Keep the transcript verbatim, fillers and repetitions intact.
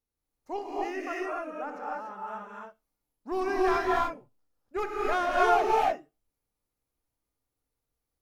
พรุ่งนี้มันเริ่มราชารู้หรือยังหยุดอย่าเลย